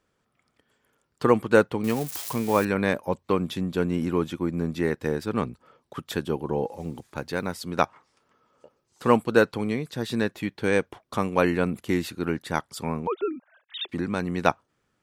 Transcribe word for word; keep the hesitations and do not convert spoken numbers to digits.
트럼프 대통령은 북한과 관련해 어떤 진전이 이루어지고 있는지에 대해서는 구체적으로 언급하지 않았습니다. 트럼프 대통령이 자신의 트위터에 북한 관련 게시글을 작성한 것은 십 일 만입니다.